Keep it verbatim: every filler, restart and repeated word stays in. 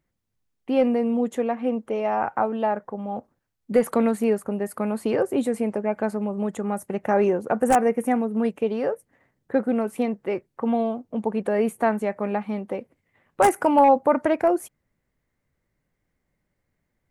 tienden mucho la gente a hablar como desconocidos con desconocidos y yo siento que acá somos mucho más precavidos. A pesar de que seamos muy queridos, creo que uno siente como un poquito de distancia con la gente, pues como por precaución.